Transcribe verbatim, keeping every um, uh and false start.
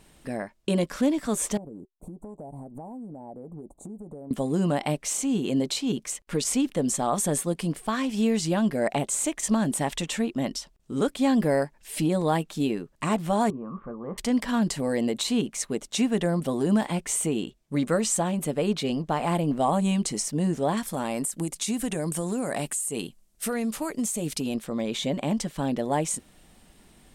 In a clinical study, people that had volume added with Juvederm Voluma X C in the cheeks perceived themselves as looking five years younger at six months after treatment. Look younger, feel like you. Add volume for lift and contour in the cheeks with Juvederm Voluma X C. Reverse signs of aging by adding volume to smooth laugh lines with Juvederm Volure X C. For important safety information and to find a licensed